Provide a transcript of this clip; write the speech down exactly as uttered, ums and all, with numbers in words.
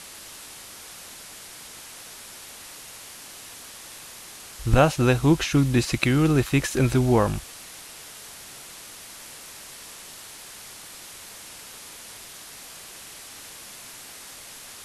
Thus the hook should be securely fixed in the worm.